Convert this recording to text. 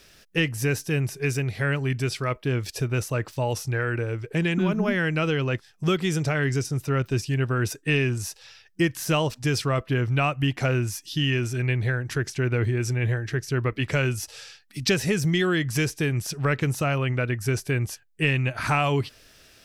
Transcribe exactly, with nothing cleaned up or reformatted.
existence is inherently disruptive to this like false narrative. And in mm-hmm. one way or another, like Loki's entire existence throughout this universe is itself disruptive, not because he is an inherent trickster, though he is an inherent trickster, but because just his mere existence, reconciling that existence in how